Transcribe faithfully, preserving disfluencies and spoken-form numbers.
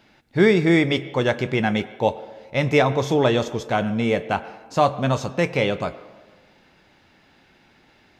Hyi hyi Mikko ja Kipinä Mikko, en tiedä onko sulle joskus käynyt niin, että sä oot menossa tekemään jotain